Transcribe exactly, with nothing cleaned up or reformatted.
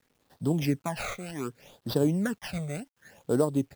Donc j'ai passé, euh, j'ai une matinée euh, lors des